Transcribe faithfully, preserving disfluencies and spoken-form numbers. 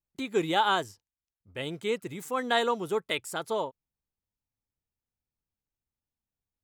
T करया आज. बँकेंत रिफंड आयलो म्हजो टॅक्साचो.